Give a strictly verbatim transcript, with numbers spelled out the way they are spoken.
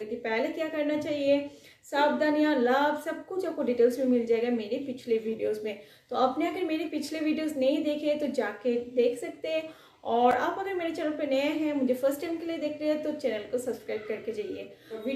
कि पहले क्या करना चाहिए, सावधानियां, लाभ, सब कुछ आपको डिटेल्स में मिल जाएगा मेरे पिछले वीडियोस में। तो आपने अगर मेरे पिछले वीडियोस नहीं देखे तो जाके देख सकते हैं। और आप अगर मेरे चैनल पे नए हैं, मुझे फर्स्ट टाइम के लिए देख रहे हैं, तो चैनल को सब्सक्राइब करके जाइए।